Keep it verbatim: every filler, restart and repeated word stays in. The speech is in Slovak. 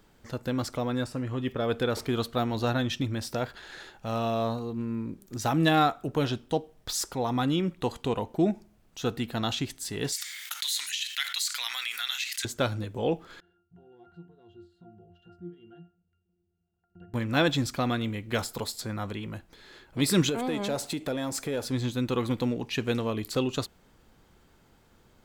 Tá téma sklamania sa mi hodí práve teraz, keď rozprávame o zahraničných mestách. Uh, za mňa úplne, že top sklamaním tohto roku, čo sa týka našich ciest, a to som ešte takto sklamaný na našich cestách nebol. Mojím najväčším sklamaním je gastroscéna v Ríme. Myslím, že v tej časti talianskej, ja si myslím, že tento rok sme tomu určite venovali celú časť.